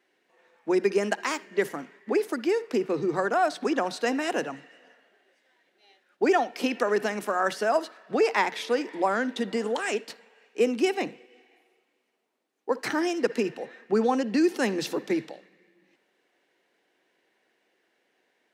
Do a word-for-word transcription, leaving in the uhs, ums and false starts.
We begin to act different. We forgive people who hurt us. We don't stay mad at them. We don't keep everything for ourselves. We actually learn to delight in giving. We're kind to people. We want to do things for people.